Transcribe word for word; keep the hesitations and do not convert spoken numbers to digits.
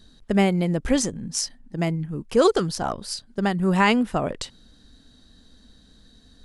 The men in the prisons, the men who kill themselves, the men who hang for it.